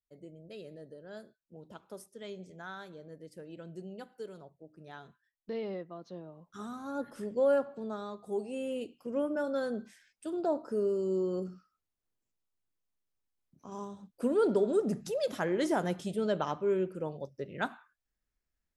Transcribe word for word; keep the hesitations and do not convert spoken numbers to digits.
애들인데 얘네들은 뭐 닥터 스트레인지나 얘네들 저 이런 능력들은 없고 그냥 네, 맞아요. 아, 그거였구나. 거기 그러면은 좀 더 그 아, 그러면 너무 느낌이 다르지 않아요? 기존의 마블 그런 것들이랑?